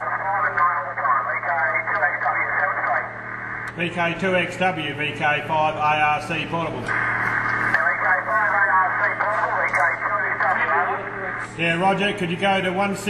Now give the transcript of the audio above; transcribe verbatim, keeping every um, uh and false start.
V K two X W, V K five A R C portable. Yeah, Roger, could you go to one six